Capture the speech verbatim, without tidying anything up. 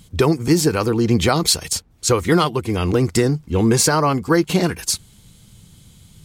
don't visit other leading job sites. So if you're not looking on LinkedIn, you'll miss out on great candidates